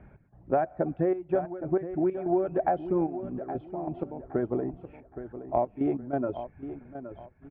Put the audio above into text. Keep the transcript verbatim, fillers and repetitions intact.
that contagion with which we would assume the responsible privilege of being ministers